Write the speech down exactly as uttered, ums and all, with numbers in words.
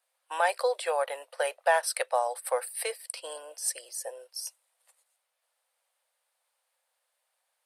Michael Jordan played basketball for fifteen seasons.